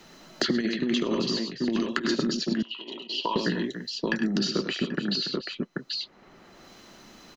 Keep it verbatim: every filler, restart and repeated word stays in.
to make him jealous, make him look pretends to be sorry, and deception, and deception.